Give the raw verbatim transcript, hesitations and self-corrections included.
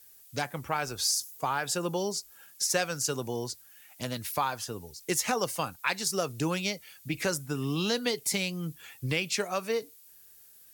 that comprise of five syllables, seven syllables, and then five syllables. It's hella fun. I just love doing it because the limiting nature of it